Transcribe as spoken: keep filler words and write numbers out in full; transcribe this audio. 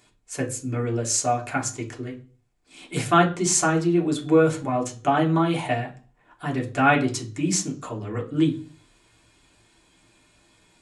said Marilla sarcastically. If I'd decided it was worthwhile to dye my hair, I'd have dyed it a decent colour at least.